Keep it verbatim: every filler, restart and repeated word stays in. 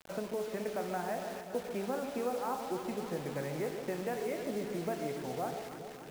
Person को send करना है तो केवल केवल आप उसी को सेंड करेंगे। सेंडर एक, रिसीवर एक होगा।